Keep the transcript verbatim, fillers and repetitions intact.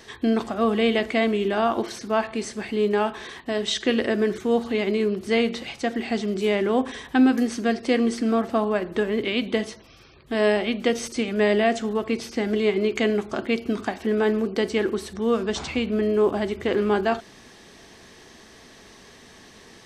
نقعوه ليله كامله، وفي الصباح كيصبح لينا بشكل منفوخ يعني ومتزايد حتى في الحجم ديالو. اما بالنسبه للترمس المور فهو عنده عده عده استعمالات. هو كيتستعمل يعني كيتنقع في الماء لمده ديال اسبوع باش تحيد منه هذيك المذاق.